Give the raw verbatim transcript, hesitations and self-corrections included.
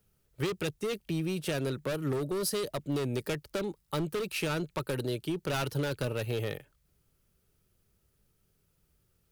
वे प्रत्येक TV channel पर लोगों से अपने निकटतम अंतरिक्ष यान पकड़ने की प्रार्थना कर रहे हैं।